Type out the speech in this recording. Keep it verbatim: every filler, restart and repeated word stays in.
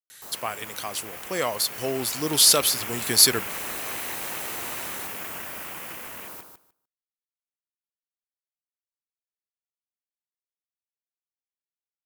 spot in the college football playoffs holds little substance when you consider